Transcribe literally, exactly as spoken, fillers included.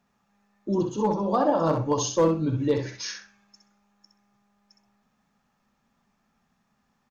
Ur ttruḥuɣ ara ɣer Boston mebla kečč.